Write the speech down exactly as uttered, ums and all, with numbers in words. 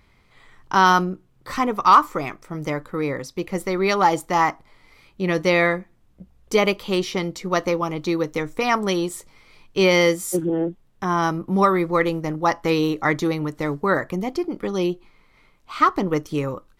um, kind of off-ramp from their careers because they realize that, you know, their dedication to what they want to do with their families is mm-hmm. um, more rewarding than what they are doing with their work. And that didn't really happen with you.